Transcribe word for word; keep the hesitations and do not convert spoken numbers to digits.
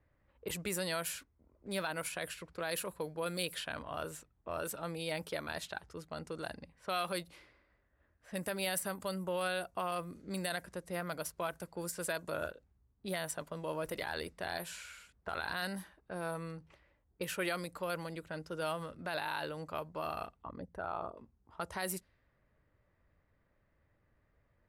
és bizonyos nyilvánosságstrukturális okokból mégsem az, az, ami ilyen kiemelt státuszban tud lenni. Szóval, hogy szerintem ilyen szempontból a Mindenek a teteje meg a Spartacus az ebből ilyen szempontból volt egy állítás talán, um, és hogy amikor mondjuk nem tudom, beleállunk abba, amit a hatházi